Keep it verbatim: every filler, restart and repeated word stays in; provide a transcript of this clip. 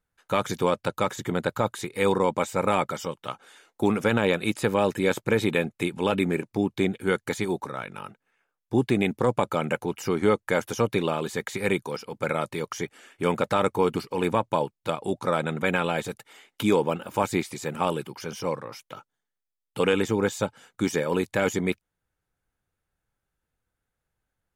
kaksituhattakaksikymmentäkaksi Euroopassa raaka sota, kun Venäjän itsevaltias presidentti Vladimir Putin hyökkäsi Ukrainaan. Putinin propaganda kutsui hyökkäystä sotilaalliseksi erikoisoperaatioksi, jonka tarkoitus oli vapauttaa Ukrainan venäläiset Kiovan fasistisen hallituksen sorrosta. Todellisuudessa kyse oli täysimittaisesta